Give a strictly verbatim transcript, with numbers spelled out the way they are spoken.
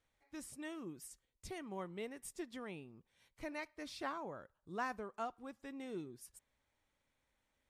The snooze, ten more minutes to dream. Connect the shower, lather up with the news.